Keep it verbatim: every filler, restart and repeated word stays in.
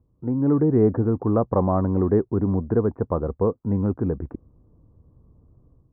നിങ്ങളുടെ രേഖകൾക്കുള്ള പ്രമാണങ്ങളുടെ ഒരു മുദ്രവച്ച പകർപ്പ് നിങ്ങൾക്ക് ലഭിക്കും.